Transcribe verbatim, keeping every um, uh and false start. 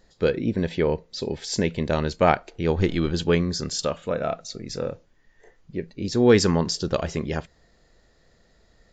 but even if you're sort of snaking down his back, he'll hit you with his wings and stuff like that. So he's a he's always a monster that I think you have